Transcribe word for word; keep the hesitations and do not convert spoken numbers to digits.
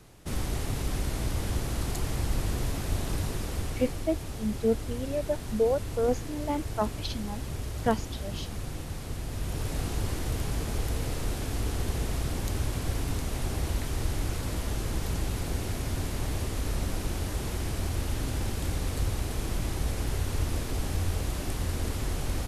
Reflect into a period of both personal and professional frustration.